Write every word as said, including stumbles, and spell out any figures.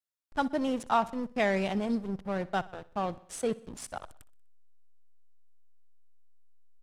Companies often carry an inventory buffer called safety stock.